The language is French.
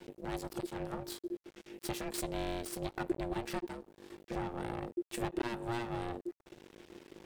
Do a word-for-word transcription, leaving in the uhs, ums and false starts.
dans les autres fins de vente, sachant que c'est des, c'est des, un peu des one-shot, hein. Genre euh, tu vas pas avoir euh,